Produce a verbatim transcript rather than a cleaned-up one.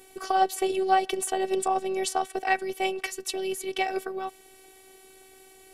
clubs that you like instead of involving yourself with everything, because it's really easy to get overwhelmed.